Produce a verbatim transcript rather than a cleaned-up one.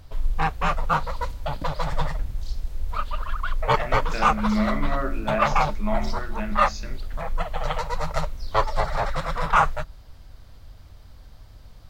And the murmur lasted longer than a simple